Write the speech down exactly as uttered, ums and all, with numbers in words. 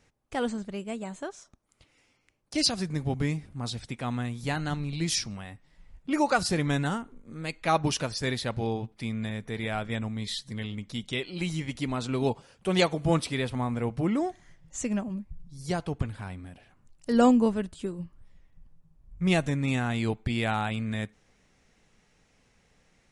Καλώς σας βρήκα, γεια σας. Και σε αυτή την εκπομπή μαζευτήκαμε για να μιλήσουμε λίγο καθυστερημένα, με κάμπους καθυστέρηση από την εταιρεία διανομής την ελληνική και λίγη δική μας λόγω των διακοπών της κυρίας Παπανδρεοπούλου. Συγγνώμη. Για το Oppenheimer. Long overdue. Μια ταινία η οποία είναι